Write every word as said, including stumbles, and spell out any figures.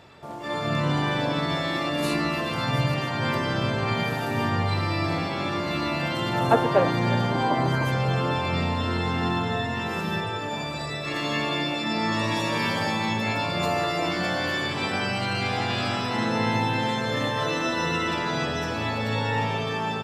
अच्छा चलो।